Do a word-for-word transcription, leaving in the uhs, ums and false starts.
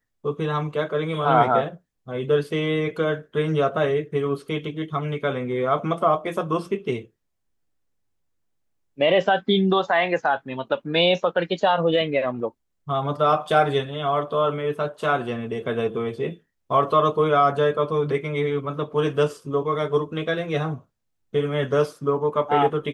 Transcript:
तो फिर हम क्या करेंगे मालूम हाँ है क्या? हाँ। हाँ, इधर से एक ट्रेन जाता है, फिर उसकी टिकट हम निकालेंगे। आप मतलब आपके साथ दोस्त कितने हैं? मेरे साथ तीन दोस्त आएंगे साथ में, मतलब मैं पकड़ के चार हो जाएंगे हम लोग। हाँ मतलब आप चार जने हैं, और तो और मेरे साथ चार जने देखा जाए तो वैसे। और तो और कोई आ जाएगा तो देखेंगे, मतलब पूरे दस लोगों का ग्रुप निकालेंगे हम। फिर मैं दस लोगों का पहले हाँ तो